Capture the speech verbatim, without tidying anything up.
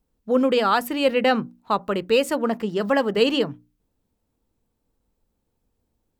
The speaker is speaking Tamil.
உன்னுடைய ஆசிரியரிடம் அப்படிப் பேச உனக்கு எவ்வளவு தைரியம்?